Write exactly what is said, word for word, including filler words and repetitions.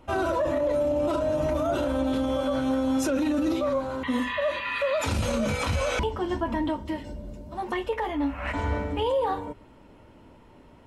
கொல்லப்பட்டான் டாக்டர். அவன் பைத்தியக்காரனா? பேயா?